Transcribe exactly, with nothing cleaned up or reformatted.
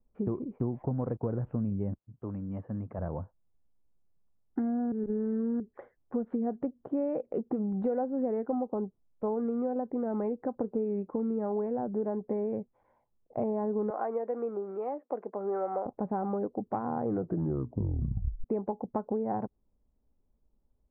¿Tú, tú cómo recuerdas tu niñez, tu niñez en Nicaragua? Mm, pues fíjate que, que yo lo asociaría como con todo un niño de Latinoamérica porque viví con mi abuela durante eh, algunos años de mi niñez porque pues mi mamá pasaba muy ocupada y no tenía como tiempo para cuidar